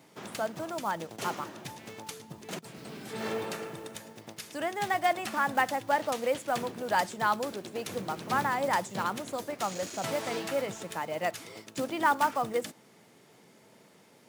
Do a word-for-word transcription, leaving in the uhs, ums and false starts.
સંતોનો માન્યો આભાર. સુરેન્દ્રનગરની થાન બેઠક પર કોંગ્રેસ પ્રમુખનું રાજીનામું. ઋત્વિક મકવાણાએ રાજીનામું સોંપી કોંગ્રેસ સભ્ય તરીકે રહેશે કાર્યરત. ચોટીલામાં કોંગ્રેસ